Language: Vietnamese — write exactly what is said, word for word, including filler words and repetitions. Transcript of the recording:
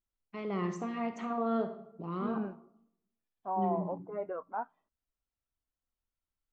hay là Shanghai Tower đó. Ừm, ồ, Ừ. ok được đó.